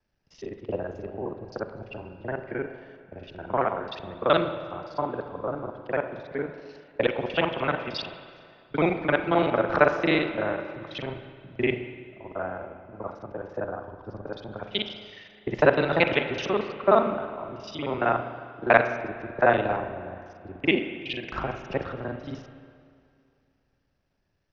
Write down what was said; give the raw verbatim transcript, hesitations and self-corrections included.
c'est égal à zéro, donc ça confirme bien que euh, finalement la relation est bonne, enfin semble être bonne en tout cas, puisque elle confirme ton intuition. Donc maintenant on va tracer la fonction D, on va pouvoir s'intéresser à la représentation graphique, et ça donnerait quelque chose comme, ici on a l'axe de θ et là on a l'axe de D, je trace quatre-vingt-dix